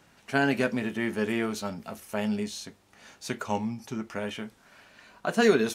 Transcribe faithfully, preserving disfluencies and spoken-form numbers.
trying to get me to do videos, and I've finally succumbed to the pressure. I'll tell you what it is.